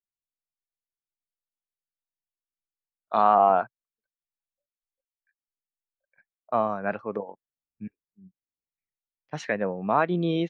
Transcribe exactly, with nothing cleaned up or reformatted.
ああ。ああ、なるほど。うんうん。確かにでも周りに